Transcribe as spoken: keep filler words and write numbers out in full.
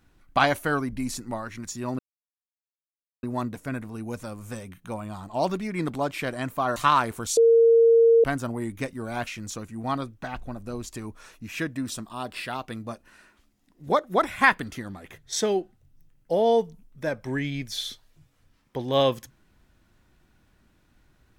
by a fairly decent margin. It's the only one definitively with a vig going on. All the Beauty and the Bloodshed and Fire high for depends on where you get your action. So if you want to back one of those two, you should do some odd shopping. But what what happened here, Mike? So all that breathes beloved